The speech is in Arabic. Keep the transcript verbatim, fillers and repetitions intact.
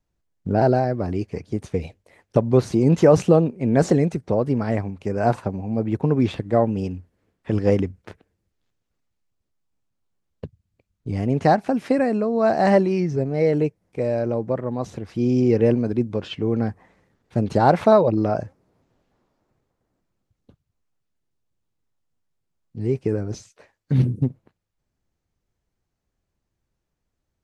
لا لا، عيب عليك، اكيد فاهم. طب بصي، انتي اصلا الناس اللي انتي بتقعدي معاهم كده، افهم هما بيكونوا بيشجعوا مين في الغالب؟ يعني انتي عارفة الفرق اللي هو اهلي زمالك، آه، لو بره مصر في ريال مدريد برشلونة، فانتي عارفة ولا؟ ليه كده بس؟